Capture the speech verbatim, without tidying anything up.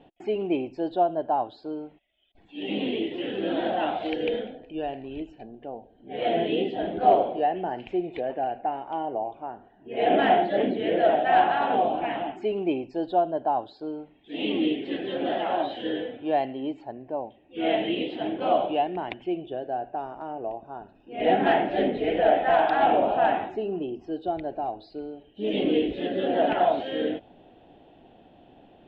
心理之尊的导师，心理之尊的导师，远离尘垢，远离尘垢，圆满正觉的大阿罗汉，圆满正觉的大阿罗汉，心理之尊的导师，心理之尊的导师，远离尘垢，远离尘垢，圆满正觉的大阿罗汉，圆满正觉的大阿罗汉，心理之尊的导师，心理之尊的导师。